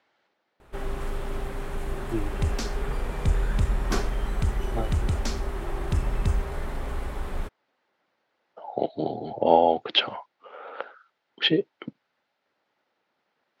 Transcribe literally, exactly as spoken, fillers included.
어 어 그쵸. 혹시